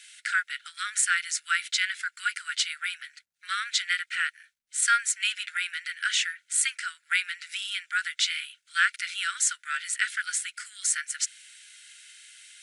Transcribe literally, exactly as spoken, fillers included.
carpet alongside his wife Jennifer Goicoechea Raymond, mom Janetta Patton, sons Navid Raymond and Usher, Cinco Raymond V and brother Jay, lacked that he also brought his effortlessly cool sense of